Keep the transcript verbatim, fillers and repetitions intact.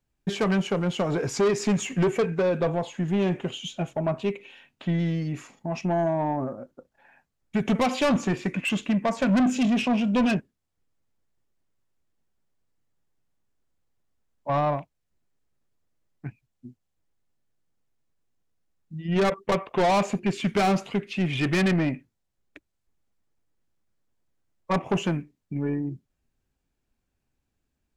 Bien sûr, bien sûr, bien sûr. C'est, c'est le, su- le fait de- d'avoir suivi un cursus informatique qui, franchement, euh, te, te passionne. C'est, c'est quelque chose qui me passionne, même si j'ai changé de domaine. Voilà. Il n'y a pas de quoi. C'était super instructif. J'ai bien aimé. À la prochaine. Oui.